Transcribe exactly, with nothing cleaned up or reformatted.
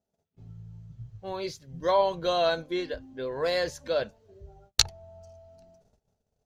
Who is the brown girl with the red skirt?